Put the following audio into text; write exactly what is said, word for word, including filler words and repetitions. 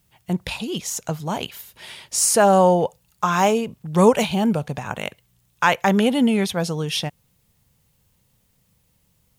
and pace of life. So I wrote a handbook about it. I, I made a New Year's resolution